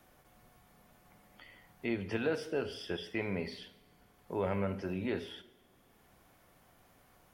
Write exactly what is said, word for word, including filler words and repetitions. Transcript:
Ibeddel-as tabessast i mmi-s, wehment deg-s.